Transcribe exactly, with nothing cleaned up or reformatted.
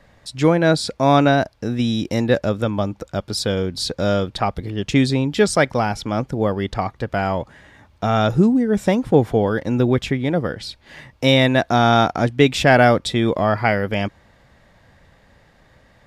Join us on uh, the end of the month episodes of Topic of Your Choosing, just like last month, where we talked about uh, who we were thankful for in the Witcher universe. And uh, a big shout out to our Higher Vamp